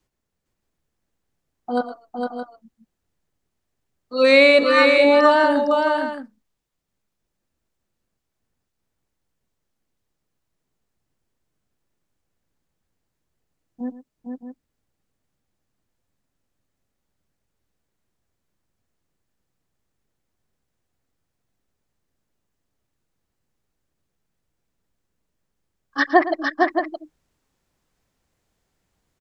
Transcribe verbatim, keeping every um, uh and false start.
เออเอออุ้ยน่ากลัวน่ากลัวอืมอืม